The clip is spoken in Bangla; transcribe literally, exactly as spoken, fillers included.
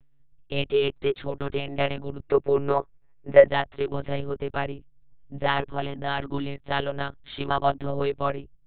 এটি একটি ছোট টেন্ডারে গুরুত্বপূর্ণ, যা যাত্রী বোঝাই হতে পারে, যার ফলে দাঁড়গুলির চালনা সীমাবদ্ধ হয়ে পড়ে।